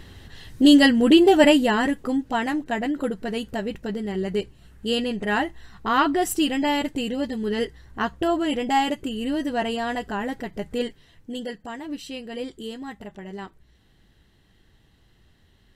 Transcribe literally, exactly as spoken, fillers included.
நீங்கள் முடிந்தவரை யாருக்கும் பணம் கடன் கொடுப்பதை தவிர்ப்பது நல்லது. ஏனென்றால் ஆகஸ்ட் இரண்டாயிரத்தி இருபது முதல் அக்டோபர் இரண்டாயிரத்தி இருபது வரையான காலகட்டத்தில் நீங்கள் பண விஷயங்களில் ஏமாற்றப்படலாம்.